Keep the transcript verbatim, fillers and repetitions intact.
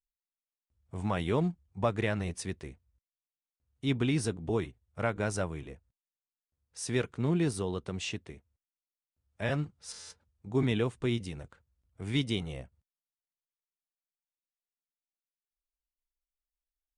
В моем багряные цветы. И близок бой, рога завыли. Сверкнули золотом щиты. Н. С. Гумилев поединок. Введение.